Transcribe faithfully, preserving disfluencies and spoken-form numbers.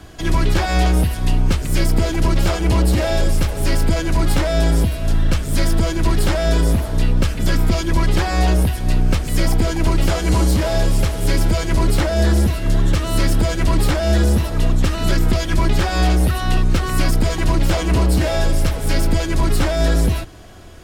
Кто-нибудь есть? Здесь кто-нибудь, кто-нибудь есть? Здесь кто-нибудь есть? Здесь кто-нибудь есть? Здесь кто-нибудь есть? Здесь кто-нибудь, кто-нибудь есть? Здесь кто-нибудь есть? Здесь кто-нибудь есть? Здесь кто-нибудь есть? Здесь кто-нибудь, кто-нибудь есть? Здесь кто-нибудь есть?